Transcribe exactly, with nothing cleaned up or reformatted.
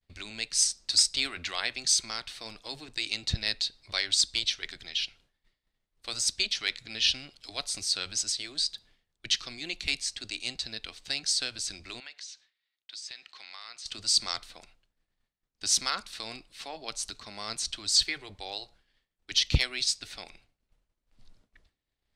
Bluemix to steer a driving smartphone over the internet via speech recognition. For the speech recognition, a Watson service is used, which communicates to the Internet of Things service in Bluemix to send commands to the smartphone. The smartphone forwards the commands to a Sphero ball, which carries the phone.